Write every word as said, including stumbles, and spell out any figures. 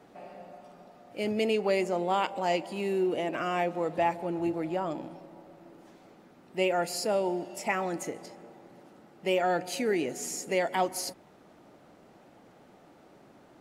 in many ways a lot like you and I were back when we were young. They are so talented. They are curious. They are outspoken.